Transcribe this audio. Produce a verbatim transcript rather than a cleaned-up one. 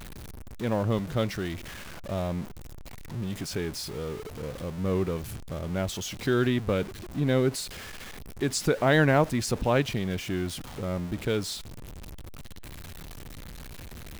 in our home country. Um, I mean, you could say it's a, a mode of uh, national security, but you know, it's it's to iron out these supply chain issues um, because